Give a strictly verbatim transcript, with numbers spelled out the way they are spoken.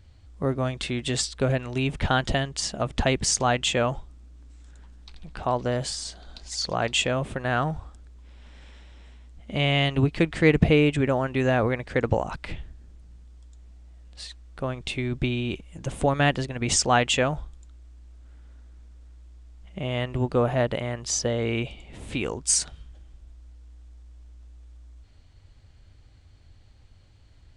we're going to just go ahead and leave content of type slideshow. Call this slideshow for now. And we could create a page. We don't want to do that. We're going to create a block. It's going to be, the format is going to be slideshow. And we'll go ahead and say fields.